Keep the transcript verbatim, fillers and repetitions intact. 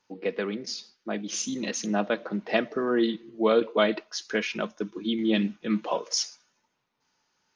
gatherings might be seen as another contemporary worldwide expression of the bohemian impulse.